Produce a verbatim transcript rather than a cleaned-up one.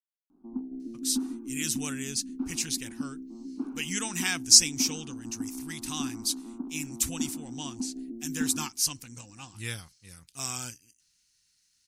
It is what it is. Pitchers get hurt. But you don't have the same shoulder injury three times in twenty-four months, and there's not something going on. Yeah, yeah. Uh,